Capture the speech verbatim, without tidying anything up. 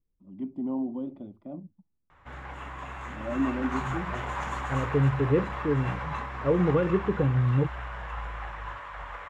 جبت بيها موبايل كانت كام؟ أول موبايل جبته؟ انا كنت جبت ال- اول موبايل جبته كان نوكيا.